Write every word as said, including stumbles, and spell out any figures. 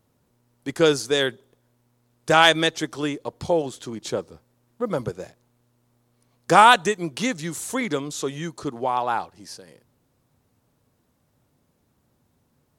because they're diametrically opposed to each other. Remember that. God didn't give you freedom so you could wild out, he's saying.